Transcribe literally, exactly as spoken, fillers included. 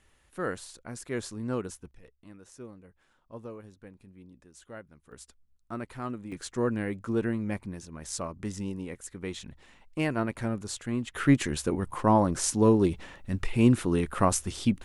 First, I scarcely noticed the pit and the cylinder, although it has been convenient to describe them first, on account of the extraordinary glittering mechanism I saw busy in the excavation, and on account of the strange creatures that were crawling slowly and painfully across the heaped